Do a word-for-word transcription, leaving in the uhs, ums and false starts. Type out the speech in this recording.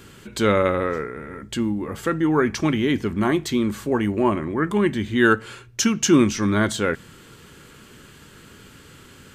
Uh, to February twenty-eighth of nineteen forty-one, and we're going to hear two tunes from that section.